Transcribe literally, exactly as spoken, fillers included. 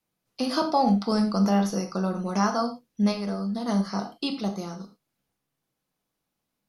En Japón puede encontrarse de color morado, negro, naranja y plateado.